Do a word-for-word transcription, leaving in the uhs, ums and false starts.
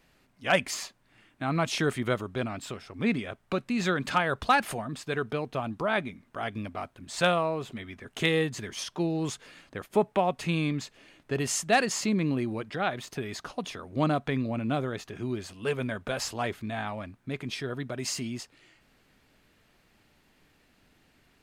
Yikes. Now, I'm not sure if you've ever been on social media, but these are entire platforms that are built on bragging. Bragging about themselves, maybe their kids, their schools, their football teams. That is that is seemingly what drives today's culture, one-upping one another as to who is living their best life now and making sure everybody sees